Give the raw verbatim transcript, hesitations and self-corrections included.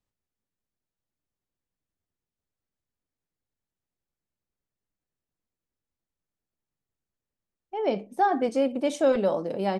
Evet, sadece bir de şöyle oluyor. Yani